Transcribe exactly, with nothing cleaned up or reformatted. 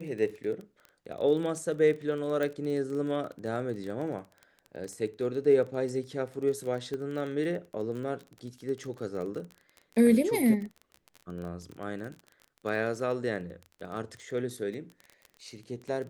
hedefliyorum. Ya olmazsa B plan olarak yine yazılıma devam edeceğim ama e, sektörde de yapay zeka furyası başladığından beri alımlar gitgide çok azaldı. Yani Öyle çok mi? yapman lazım aynen. Bayağı azaldı yani. Ya artık şöyle söyleyeyim. Şirketler